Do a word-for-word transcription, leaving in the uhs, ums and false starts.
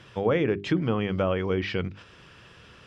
oh eight, a two million valuation.